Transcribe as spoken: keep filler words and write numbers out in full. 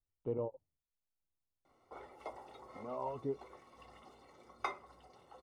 Pero, no, que